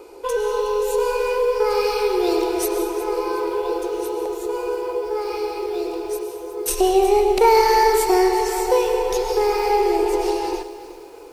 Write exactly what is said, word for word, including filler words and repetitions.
See the bells of